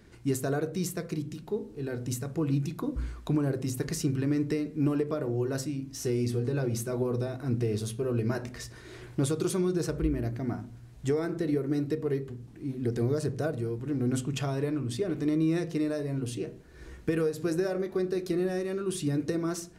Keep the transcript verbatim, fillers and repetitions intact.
Y está el artista crítico, el artista político, como el artista que simplemente no le paró bolas y se hizo el de la vista gorda ante esas problemáticas. Nosotros somos de esa primera camada. Yo anteriormente, por ahí, y lo tengo que aceptar, yo por ejemplo no escuchaba a Adriana Lucía, no tenía ni idea de quién era Adriana Lucía. Pero después de darme cuenta de quién era Adriana Lucía en temas